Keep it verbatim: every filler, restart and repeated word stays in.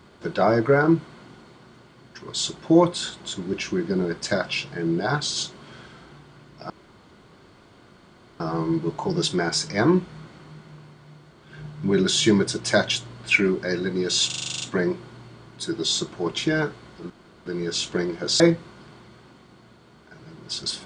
the diagram, draw a support to which we're going to attach a mass. Um, we'll call this mass M. We'll assume it's attached through a linear spring to the support here. The linear spring has A, and then this is